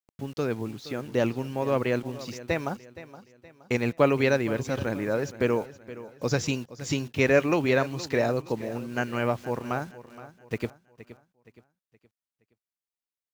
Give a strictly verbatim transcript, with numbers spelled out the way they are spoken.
punto de evolución, de algún modo habría algún sistema en el cual hubiera diversas realidades, pero, o sea, sin, sin quererlo hubiéramos creado como una nueva forma de que